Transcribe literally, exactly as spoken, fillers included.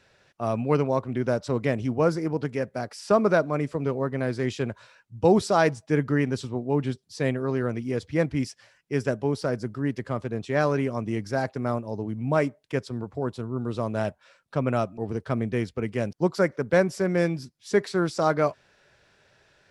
Uh, more than welcome to do that. So again, he was able to get back some of that money from the organization. Both sides did agree, and this is what Woj was saying earlier in the E S P N piece, is that both sides agreed to confidentiality on the exact amount, although we might get some reports and rumors on that coming up over the coming days. But again, looks like the Ben Simmons Sixers saga